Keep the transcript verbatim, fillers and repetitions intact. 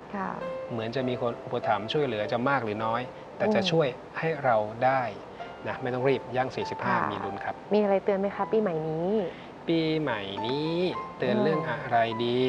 เหมือนจะมีคนอุปถัมภ์ช่วยเหลือจะมากหรือน้อยแต่จะช่วยให้เราได้นะไม่ต้องรีบย่างสี่สิบห้ามีลุ้นครับมีอะไรเตือนไหมคะปีใหม่นี้ปีใหม่นี้เตือนเรื่องอะไรดี